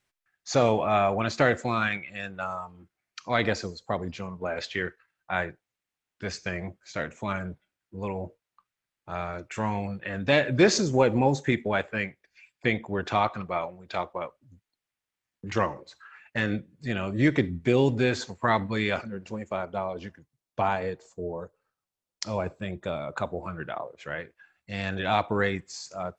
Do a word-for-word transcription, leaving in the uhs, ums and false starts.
So uh, when I started flying in, um, oh, I guess it was probably June of last year, I this thing started flying a little uh, drone, and that this is what most people I think think we're talking about when we talk about drones. And you know, you could build this for probably one hundred twenty-five dollars. You could buy it for, oh, I think uh, a couple hundred dollars, right? And it operates uh,